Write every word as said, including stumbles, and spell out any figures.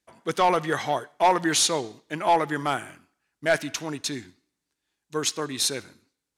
with all of your heart, all of your soul, and all of your mind. Matthew twenty-two, verse thirty-seven.